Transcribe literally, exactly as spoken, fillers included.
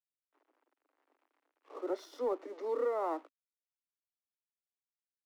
хорошо ты дурак